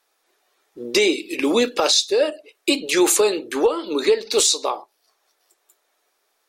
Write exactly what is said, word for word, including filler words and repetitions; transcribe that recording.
D. Louis Pasteur i d-yufan ddwa mgal tussḍa.